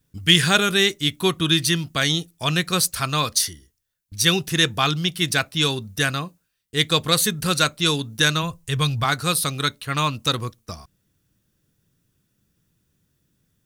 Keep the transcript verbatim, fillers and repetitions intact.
ବିହାରରେ eco tourism ପାଇଁ ଅନେକ ସ୍ଥାନ ଅଛି, ଯେଉଁଥିରେ ବାଲ୍ମୀକି ଜାତୀୟ ଉଦ୍ୟାନ, ଏକ ପ୍ରସିଦ୍ଧ ଜାତୀୟ ଉଦ୍ୟାନ ଏବଂ ବାଘ ସଂରକ୍ଷଣ ଅନ୍ତର୍ଭୁକ୍ତ।